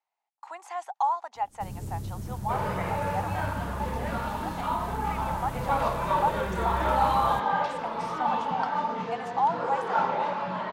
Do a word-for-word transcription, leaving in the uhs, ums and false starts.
Quince has all the jet-setting essentials you'll want for your next getaway. Premium luggage options, luxury socks, and so much more. And it's all priced at